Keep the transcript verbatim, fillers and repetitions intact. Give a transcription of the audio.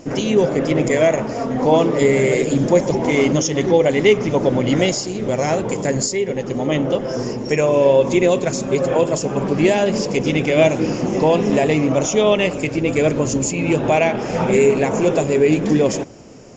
que tiene que ver con eh, impuestos que no se le cobra al eléctrico, como el IMESI, ¿verdad?, que está en cero en este momento, pero tiene otras, otras oportunidades que tiene que ver con la ley de inversiones, que tiene que ver con subsidios para eh, las flotas de vehículos